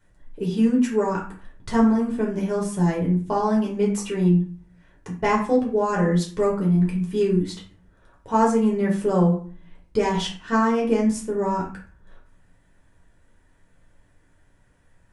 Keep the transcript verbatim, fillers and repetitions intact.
a huge rock tumbling from the hillside and falling in midstream, the baffled waters, broken and confused, pausing in their flow, dash high against the rock,